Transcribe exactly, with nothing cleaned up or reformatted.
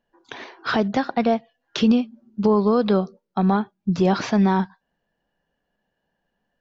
Хайдах эрэ кини буолуо дуо, ама, диэх санаа